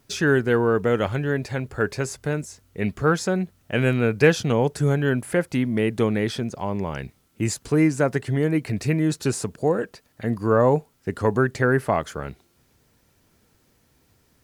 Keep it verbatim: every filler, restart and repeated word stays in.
This year, there were about one hundred ten participants in person, and an additional two hundred fifty made donations online. He's pleased that the community continues to support and grow the Cobourg Terry Fox Run.